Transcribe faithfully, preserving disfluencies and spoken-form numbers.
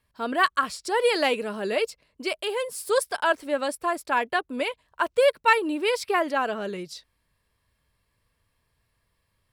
हमरा आश्चर्य लागि रहल अछि जे एहन सुस्त अर्थव्यवस्था स्टार्टअपमे एतेक पाइ निवेश कयल जा रहल अछि।